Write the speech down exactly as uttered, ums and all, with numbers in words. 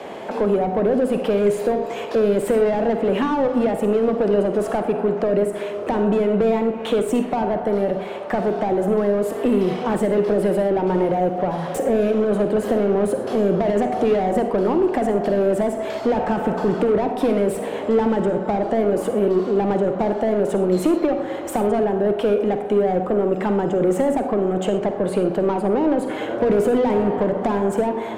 acogida por ellos y que esto eh, se vea reflejado y asimismo pues los otros caficultores también vean que sí paga tener cafetales nuevos y hacer el proceso de la manera adecuada. Eh, nosotros tenemos eh, varias actividades económicas, entre esas la caficultura, quien es la mayor parte de nuestro, eh, la mayor parte de nuestro municipio. Estamos hablando de que la actividad económica mayor es esa, con un ochenta por ciento más o menos, por eso la importancia